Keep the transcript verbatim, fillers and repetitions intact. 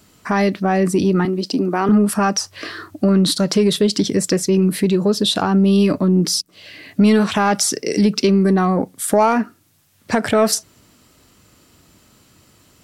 weil sie eben einen wichtigen Bahnhof hat und strategisch wichtig ist, deswegen für die russische Armee. Und Mirnograd liegt eben genau vor Pokrovsk.